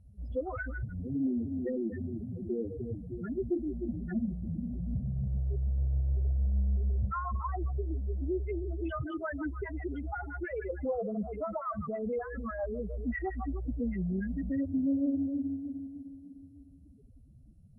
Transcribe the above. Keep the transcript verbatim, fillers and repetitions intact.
Sure. You think you're the only one who can be frustrated? Well, then come on, baby, I know.